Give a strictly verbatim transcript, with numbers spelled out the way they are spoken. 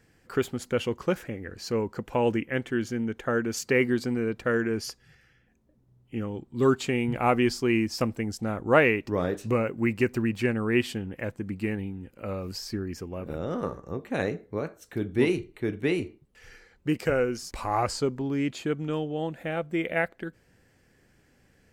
Christmas special cliffhanger. So Capaldi enters in the TARDIS, staggers into the TARDIS, you know, lurching. Obviously, something's not right. Right. But we get the regeneration at the beginning of Series eleven. Oh, okay. Well, that could be. Could be. Because possibly Chibnall won't have the actor.